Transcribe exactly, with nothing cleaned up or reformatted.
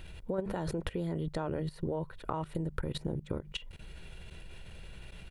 one thousand three hundred dollars walked off in the person of George.